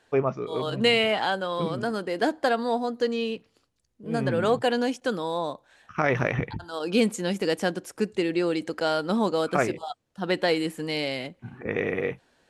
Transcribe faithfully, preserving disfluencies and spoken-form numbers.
超えます。うん。ね、あの、なうん。ので、だったらもう本当に、うなんだろう、ローん。カルの人の、はいはいはい。あの、現地の人がちゃんと作ってる料理とかの方が私ははい。食べたいですね。えー